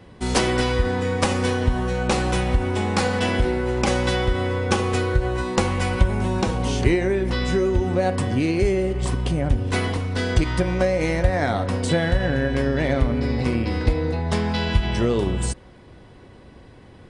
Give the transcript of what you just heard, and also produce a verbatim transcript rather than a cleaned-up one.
Sheriff drove out to the edge of the county, kicked a man out and turned around and he drove